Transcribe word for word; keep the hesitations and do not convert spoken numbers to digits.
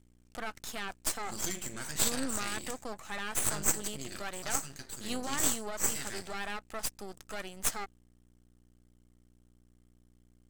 प्रख्यात छ, जुन माटोको घडा सन्तुलित गरेर युवा युवतीहरूद्वारा प्रस्तुत गरिन्छ।